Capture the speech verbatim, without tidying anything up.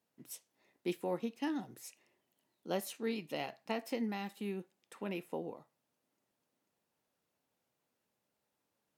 before he comes. Let's read that. That's in Matthew twenty-four.